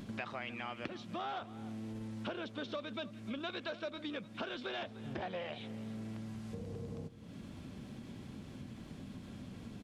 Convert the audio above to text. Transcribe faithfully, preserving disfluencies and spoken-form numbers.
بخواین ناوم پشوا هرش پشتاوید من من نوید دسته ببینم هرش بره بله